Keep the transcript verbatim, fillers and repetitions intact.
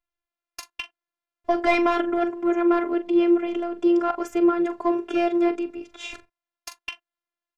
Ogai mar duond bura mar O D M Raila Odinga osemanyo kom ker nyadibich.